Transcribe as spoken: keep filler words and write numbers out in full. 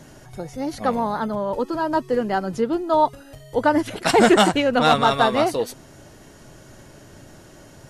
そうですね。しかも、あの、大人になってるんで、あの、自分のお金で買えるっていうのもまたね。まあまあまあまあ、そうそう。